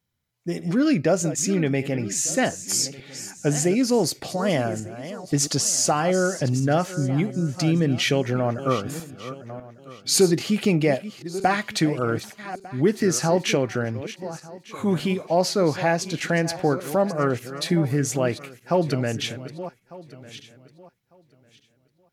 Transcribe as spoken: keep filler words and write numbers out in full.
It really doesn't seem to make any sense. Azazel's plan is to sire enough mutant demon children on Earth so that he can get back to Earth with his Hell children, who he also has to transport from Earth to his, like, Hell dimension.